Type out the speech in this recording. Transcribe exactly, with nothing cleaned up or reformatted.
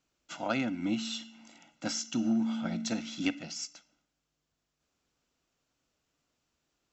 Ich freue mich, dass du heute hier bist.